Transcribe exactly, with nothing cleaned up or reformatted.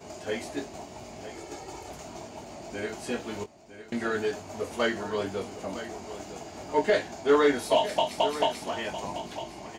taste it, taste it. Then it simply will finger and it, the flavor really doesn't come out. Okay, they're ready to sauce, sauce, sauce, sauce, my hand.